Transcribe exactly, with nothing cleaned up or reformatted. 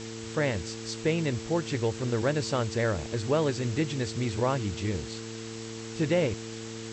France, Spain and Portugal from the Renaissance era, as well as indigenous Mizrahi Jews. Today,